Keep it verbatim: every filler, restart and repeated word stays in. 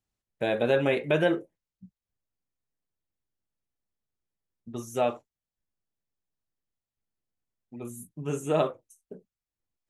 فبدل ما ي... بدل. بالظبط. بز... بالظبط.